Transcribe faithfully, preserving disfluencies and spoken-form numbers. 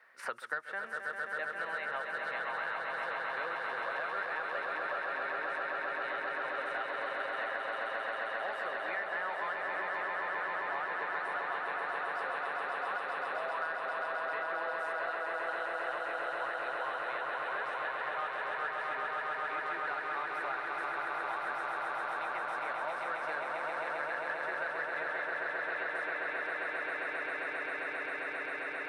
Subscription definitely helps the channel out. Go to whatever app that you love to use and help us out a little bit there. Also, we are now on YouTube. A lot of different stuff on YouTube, so it's just more visual stuff to help people more nuance and numbers. Then head on over to youtube dot com slash Mars. You can see all sorts of adventures that we're doing.